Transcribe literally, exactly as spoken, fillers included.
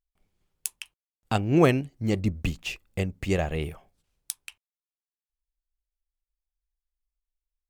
Ang'wen nyadibich en piero ariyo.